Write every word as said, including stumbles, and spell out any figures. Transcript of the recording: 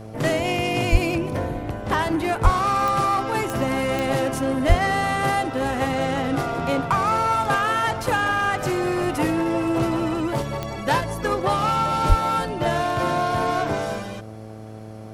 And you're always there to lend a hand in all I try to do. That's the wonder